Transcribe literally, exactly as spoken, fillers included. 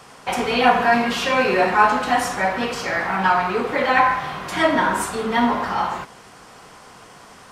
Today I'm going to show you how to transfer a picture on our new product, ten nans in Nemoca.